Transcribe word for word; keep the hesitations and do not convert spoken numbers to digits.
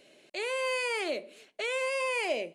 Eh! Eh!